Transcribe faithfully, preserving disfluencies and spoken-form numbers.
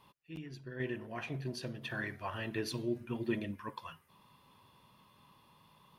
He is buried in Washington Cemetery behind his old building in Brooklyn.